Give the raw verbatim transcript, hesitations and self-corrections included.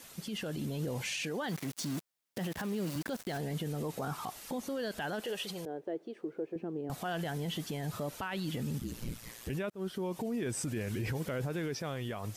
鸡舍里面有十万只鸡，但是他们用一个饲养员就能够管好。公司为了达到这个事情呢，在基础设施上面花了两年时间和八亿人民币。人家都说工业 四点零， 我感觉它这个像养